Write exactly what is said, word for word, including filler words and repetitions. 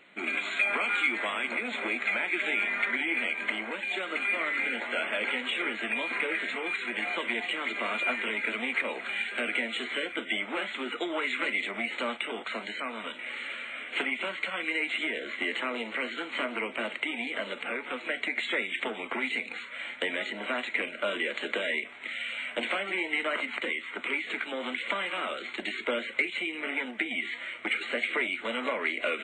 Brought to you by Newsweek magazine. Good evening. The West German Foreign Minister, Herr Genscher, is in Moscow for talks with his Soviet counterpart, Andrei Gromyko. Herr Genscher said that the West was always ready to restart talks on disarmament. For the first time in eight years, the Italian President Sandro Pertini and the Pope have met to exchange formal greetings. They met in the Vatican earlier today. And finally, in the United States, the police took more than five hours to disperse eighteen million bees, which were set free when a lorry over